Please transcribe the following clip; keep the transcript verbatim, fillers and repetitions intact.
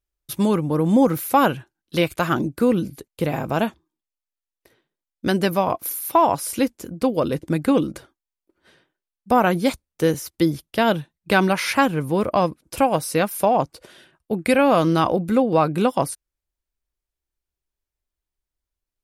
Hos mormor och morfar lekte han guldgrävare. Men det var fasligt dåligt med guld. Bara jättespikar, gamla skärvor av trasiga fat och gröna och blåa glas.